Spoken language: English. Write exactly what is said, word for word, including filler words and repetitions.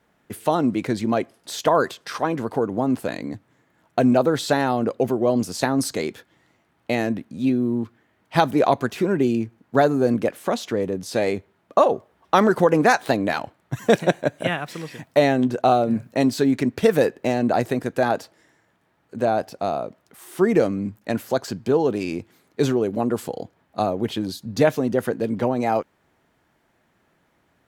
fun because you might start trying to record one thing, another sound overwhelms the soundscape, and you have the opportunity, rather than get frustrated, say, oh, I'm recording that thing now. Yeah, absolutely. And um, yeah. and so you can pivot, and I think that that, that uh, freedom and flexibility is really wonderful, uh, which is definitely different than going out